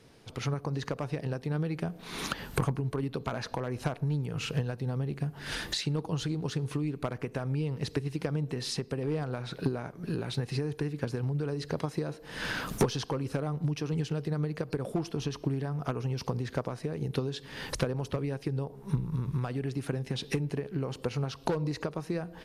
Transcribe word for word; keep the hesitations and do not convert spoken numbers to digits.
Las personas con discapacidad en Latinoamérica, por ejemplo, un proyecto para escolarizar niños en Latinoamérica, si no conseguimos influir para que también específicamente se prevean las, la, las necesidades específicas del mundo de la discapacidad, pues se escolarizarán muchos niños en Latinoamérica, pero justo se excluirán a los niños con discapacidad y entonces estaremos todavía haciendo mayores diferencias entre las personas con discapacidad